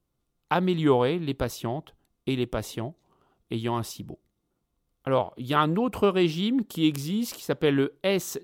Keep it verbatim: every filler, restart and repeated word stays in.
améliorer les patientes et les patients ayant un SIBO. Alors, il y a un autre régime qui existe qui s'appelle le S